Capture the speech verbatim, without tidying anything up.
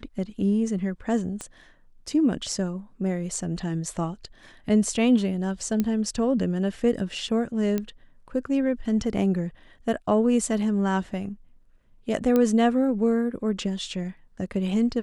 at ease in her presence, too much so, Mary sometimes thought, and strangely enough sometimes told him in a fit of short-lived, quickly repented anger that always set him laughing. Yet there was never a word or gesture that could hint of